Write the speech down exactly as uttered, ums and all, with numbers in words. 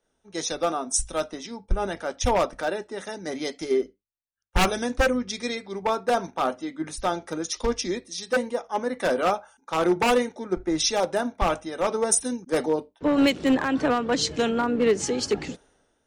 Geşedanan strateji û planeka çawa dikare têxe meriyetê. Parlamenter û cigirê gruba Dem Partiyê Gülistan Kılıçkoçyît ji dengê Amerîkayê re karûbarên ku li pêşiya Dem Partiyê radwestin vegot. Bu metnin en temel başlıklarından birisi işte Kürt